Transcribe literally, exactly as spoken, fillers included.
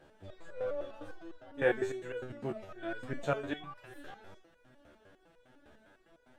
Yeah, this is really good. Uh, it's been challenging.